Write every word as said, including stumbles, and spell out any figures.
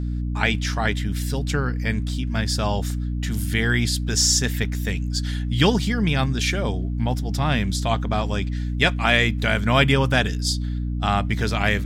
I try to filter and keep myself to very specific things. You'll hear me on the show multiple times talk about like, yep, I, I have no idea what that is. Uh, because I have